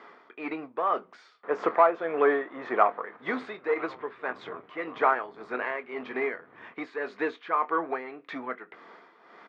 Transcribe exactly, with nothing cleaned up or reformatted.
eating bugs. It's surprisingly easy to operate. U C Davis professor Ken Giles is an ag engineer. He says this chopper weighing two hundred